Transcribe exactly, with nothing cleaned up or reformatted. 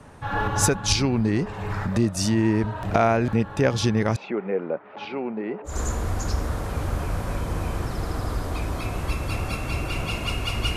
Cette journée dédiée à l'intergénérationnel, journée